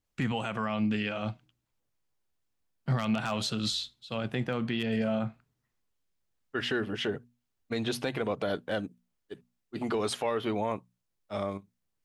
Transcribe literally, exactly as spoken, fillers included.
people have around the uh, around the houses. So I think that would be a uh... for sure, for sure. I mean, just thinking about that, and it, we can go as far as we want. Um,